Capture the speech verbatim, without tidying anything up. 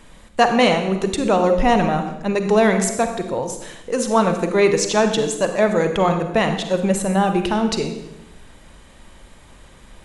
That man with the two dollar Panama and the glaring spectacles is one of the greatest judges that ever adorned the bench of Missinaba County.